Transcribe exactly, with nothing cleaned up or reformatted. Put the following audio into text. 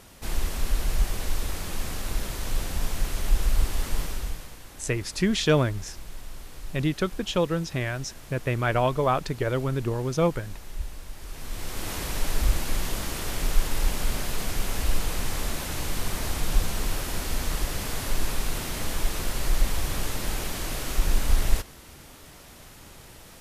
Saves two shillings. And he took the children's hands, that they might all go out together when the door was opened.